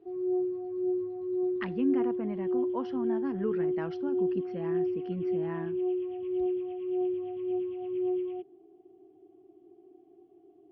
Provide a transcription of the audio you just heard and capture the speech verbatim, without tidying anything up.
Haien garapenerako oso ona da lurra eta hostoak ukitzea, zikintzea.